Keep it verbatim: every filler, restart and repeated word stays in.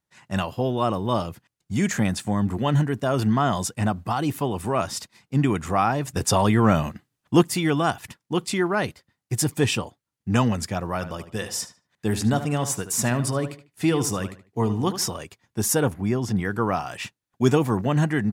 and a whole lot of love, you transformed one hundred thousand miles and a body full of rust into a drive that's all your own. Look to your left. Look to your right. It's official. No one's got a ride like this. There's nothing else that sounds like, feels like, or looks like the set of wheels in your garage. With over one hundred